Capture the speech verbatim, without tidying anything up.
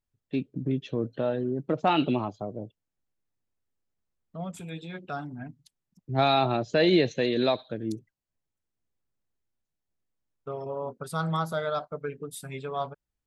टिक भी छोटा है, ये प्रशांत महासागर। सोच लीजिए, टाइम है। हाँ हाँ, सही है सही है, लॉक करिए। तो प्रशांत महासागर आपका बिल्कुल सही जवाब है।